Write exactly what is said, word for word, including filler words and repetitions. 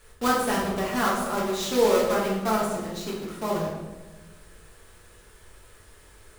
Once out of the house, I was sure of running faster than she could follow.